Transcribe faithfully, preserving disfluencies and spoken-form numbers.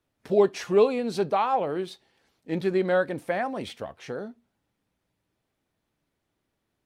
pour trillions of dollars into the American family structure,